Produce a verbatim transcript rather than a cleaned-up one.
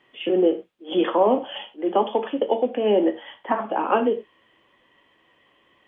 jeune l'Iran, les entreprises européennes tardent à investir